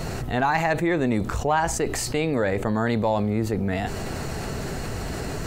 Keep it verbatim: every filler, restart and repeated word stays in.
And I have here the new classic Stingray from Ernie Ball Music Man.